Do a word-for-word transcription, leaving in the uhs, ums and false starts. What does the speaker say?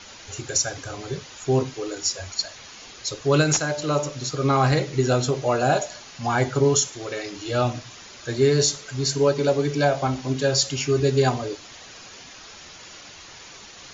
Thick sidecar मध्ये four pollen sex आहे. So pollen सॅक्सला दुसरं नाव आहे, it is also called as मायक्रोस्पोरेंजियम. तर जे आधी सुरुवातीला बघितलं आपण कोणत्या टिश्यू होते त्यामध्ये